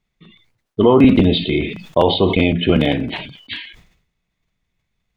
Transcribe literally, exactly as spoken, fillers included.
The Lodi dynasty also came to an end.